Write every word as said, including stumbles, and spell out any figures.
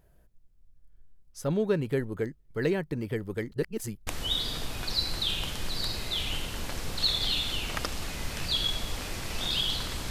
சமூக நிகழ்வுகள், விளையாட்டு நிகழ்வுகள்,